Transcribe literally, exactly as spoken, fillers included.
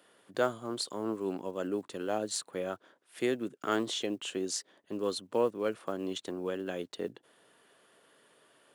Durham's own room overlooked a large square filled with ancient trees and was both well-furnished and well-lighted.